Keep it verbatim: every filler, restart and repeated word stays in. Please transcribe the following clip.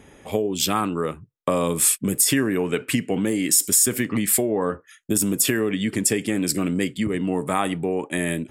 whole genre of material that people made specifically for this material that you can take in is going to make you a more valuable and